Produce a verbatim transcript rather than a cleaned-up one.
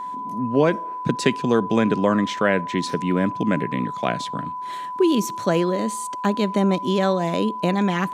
What particular blended learning strategies have you implemented in your classroom? We use playlists. I give them an E L A and a math